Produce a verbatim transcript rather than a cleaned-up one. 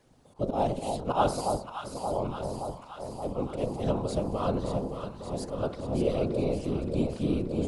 मुसलमान है, इसका मतलब ये है कि